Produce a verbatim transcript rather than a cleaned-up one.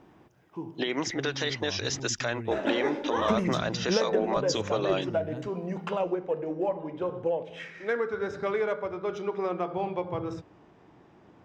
Lebensmitteltechnisch ist es kein Problem, Tomaten ein Fischaroma zu verleihen. Nemojte da eskalira pa da dođe nuklearna bomba pa da